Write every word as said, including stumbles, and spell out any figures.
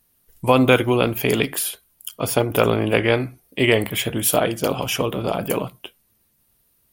Van der Gullen Félix, a szemtelen idegen, igen keserű szájízzel hasolt az ágy alatt.